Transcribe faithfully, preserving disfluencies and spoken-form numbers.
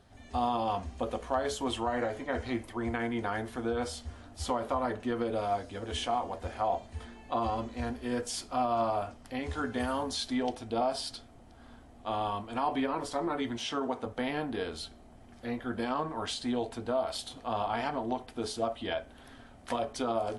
um, but the price was right. I think I paid three ninety-nine for this, so I thought I'd give it a, give it a shot. What the hell? Um, and it's uh, anchored down, steel to dust. Um, and I'll be honest, I'm not even sure what the band is, anchor down or steel to dust. Uh, I haven't looked this up yet, but uh,